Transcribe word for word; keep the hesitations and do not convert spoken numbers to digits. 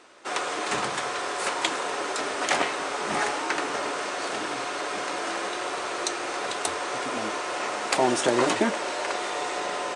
Column starting up here.